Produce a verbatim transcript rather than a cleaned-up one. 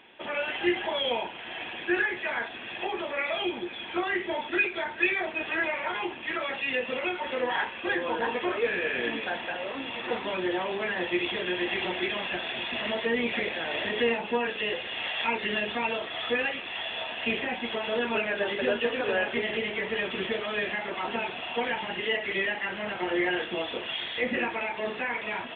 Para el equipo derechas, uno para la U, lo hizo Frita, Tío, de primera la U, quiero aquí, el problema porque lo va a hacer, porque le da buenas definiciones de Chico Espinosa. Como te dije, se pega fuerte, hace en el palo, pero ahí quizás si cuando vemos la repetición, yo creo que la tiene, tiene que ser obstrucción, no dejarlo pasar con la facilidad que le da Carmona para llegar al fondo. Esa era para cortarla.